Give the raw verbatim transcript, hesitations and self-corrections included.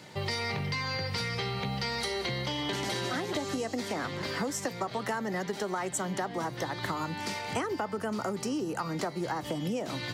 Camp, host of Bubblegum and Other Delights on Dublab dot com and Bubblegum O D on W F M U.